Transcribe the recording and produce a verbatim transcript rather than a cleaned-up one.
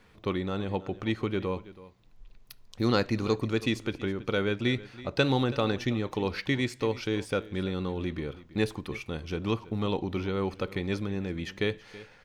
ktorí na neho po príchode do United v roku dvetisícpäť prevedli a ten momentálne činí okolo štyristošesťdesiat miliónov libier. Neskutočné, že dlh umelo udržiavajú v takej nezmenenej výške